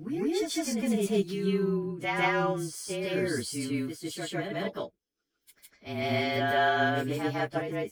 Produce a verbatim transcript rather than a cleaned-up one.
We're just going to take you downstairs to Mister Sharp Medical. And uh, maybe have Doctor